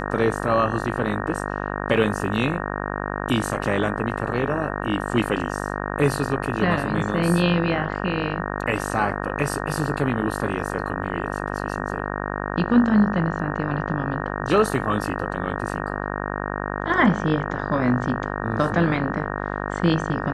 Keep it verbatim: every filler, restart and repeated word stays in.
tres trabajos diferentes, pero enseñé y saqué adelante mi carrera y fui feliz. Eso es lo que yo más o Claro, menos... enseñé, viajé. Exacto, eso, eso es lo que a mí me gustaría hacer con mi vida, si te soy sincero. ¿Y cuántos años tenés, Santiago, en este momento? Yo estoy jovencito, tengo veinticinco. Ay, sí, estás jovencito, Ujú. totalmente. Sí, sí,